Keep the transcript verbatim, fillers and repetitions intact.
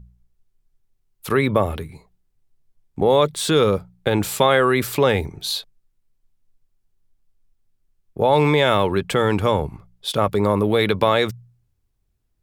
Three body. Water and fiery flames. Wang Miao returned home, stopping on the way to buy a